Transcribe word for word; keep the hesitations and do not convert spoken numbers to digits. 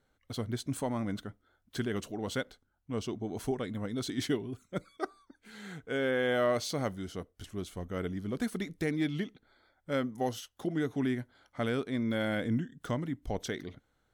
Altså næsten for mange mennesker, til jeg kan tro, det var sandt, når jeg så på, hvor få der egentlig var inde og se showet. øh, og så har vi jo så besluttet os for at gøre det alligevel. Og det er fordi Daniel Lill, øh, vores komikerkollega, har lavet en, øh, en ny comedy-portal,